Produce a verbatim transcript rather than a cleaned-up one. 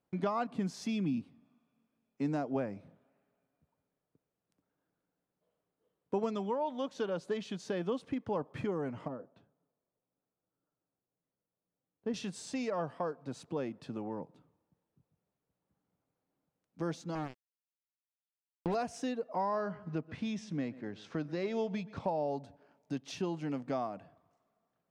God can see me in that way. But when the world looks at us, they should say, those people are pure in heart. They should see our heart displayed to the world. Verse nine. Blessed are the peacemakers, for they will be called the children of God.